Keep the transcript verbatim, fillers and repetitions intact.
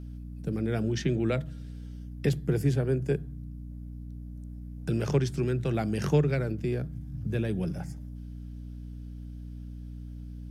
de manera muy singular, es precisamente el mejor instrumento, la mejor garantía de la igualdad.